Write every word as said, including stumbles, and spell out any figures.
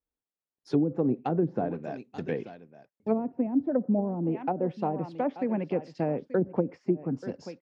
So what's on the other side of that debate? Well, actually, I'm sort of more on the other side, especially when it gets to earthquake sequences.